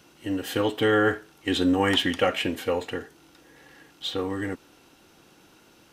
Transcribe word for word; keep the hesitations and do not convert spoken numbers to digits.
in the filter is a noise reduction filter. So we're going to